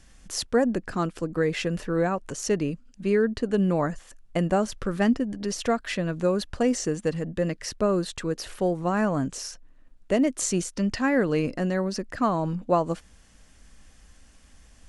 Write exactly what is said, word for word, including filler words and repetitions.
spread the conflagration throughout the city, veered to the north, and thus prevented the destruction of those places that had been exposed to its full violence. Then it ceased entirely, and there was a calm, while the